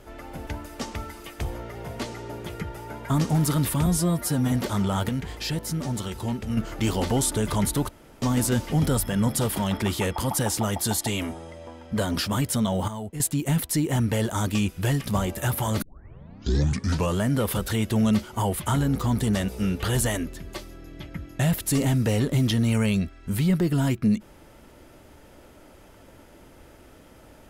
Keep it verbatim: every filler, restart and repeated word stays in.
An unseren Faserzementanlagen schätzen unsere Kunden die robuste Konstruktionsweise und das benutzerfreundliche Prozessleitsystem. Dank Schweizer Know-how ist die F C M Bell A G weltweit erfolgreich und über Ländervertretungen auf allen Kontinenten präsent. F C M Bell Engineering. Wir begleiten